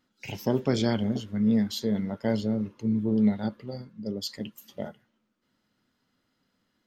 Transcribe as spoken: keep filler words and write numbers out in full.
Rafel Pajares venia a ser en la casa el punt vulnerable de l'esquerp frare.